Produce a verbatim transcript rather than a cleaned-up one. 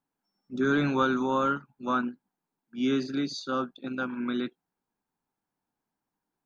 During World War One, Beazley served in the military.